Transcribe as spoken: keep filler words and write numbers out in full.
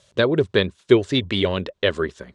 That would have been filthy beyond everything.